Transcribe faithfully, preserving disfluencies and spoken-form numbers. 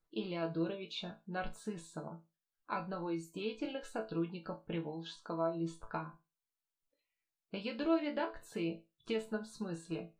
Элеодоровича Нарциссова, одного из деятельных сотрудников Приволжского листка. Ядро редакции, в тесном смысле,